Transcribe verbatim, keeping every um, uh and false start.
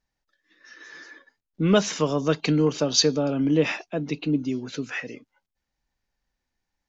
Ma teffɣeḍ akken ur tersiḍ ara mliḥ ad kem-id-iwwet ubeḥri.